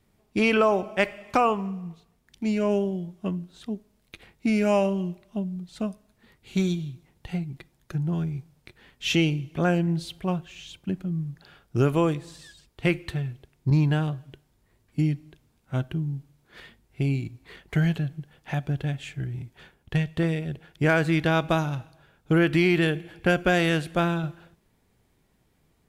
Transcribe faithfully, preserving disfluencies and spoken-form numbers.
Elo, it comes. Neo, am sok. He all, am sok. He, teg, ganoig. She, blam, splosh, splippum. The voice, teg-ted, neenad. Id, adu. He, dreaded, haberdashery. Dead, yazi da ba. Redided, da bayas ba.